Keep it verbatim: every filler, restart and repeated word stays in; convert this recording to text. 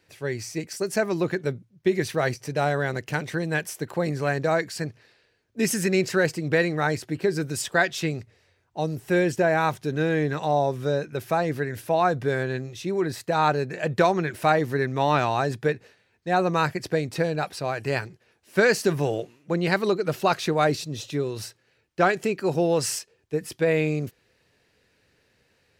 three six. Let's have a look at the biggest race today around the country, and that's the Queensland Oaks. And this is an interesting betting race because of the scratching on Thursday afternoon of uh, the favourite in Fireburn, and she would have started a dominant favourite in my eyes, but now the market's been turned upside down. First of all, when you have a look at the fluctuations, Jules, don't think a horse that's been